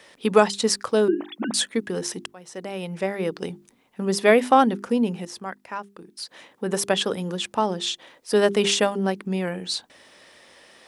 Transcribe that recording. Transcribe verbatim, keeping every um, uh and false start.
He brushed his clothes scrupulously twice a day invariably, and was very fond of cleaning his smart calf boots with a special English polish, so that they shone like mirrors.